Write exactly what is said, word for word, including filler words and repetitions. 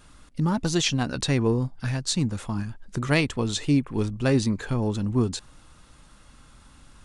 In my position at the table, I had seen the fire. The grate was heaped with blazing coals and wood.